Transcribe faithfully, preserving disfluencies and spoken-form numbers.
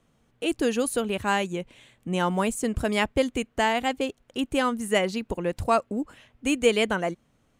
est toujours sur les rails. Néanmoins, si une première pelletée de terre avait été envisagée pour le trois août, des délais dans la